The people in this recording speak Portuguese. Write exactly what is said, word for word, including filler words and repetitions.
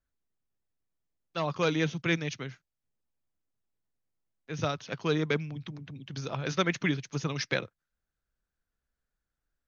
Não, aquilo ali é surpreendente mesmo. Exato. Aquilo ali é muito, muito, muito bizarro. Exatamente por isso, tipo, você não espera.